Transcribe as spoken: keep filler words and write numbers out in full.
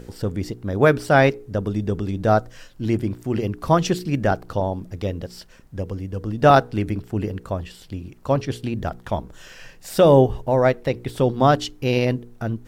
Also visit my website, w w w dot living fully and consciously dot com. Again, that's w w w dot living fully and consciously dot com. So, all right, thank you so much. And, and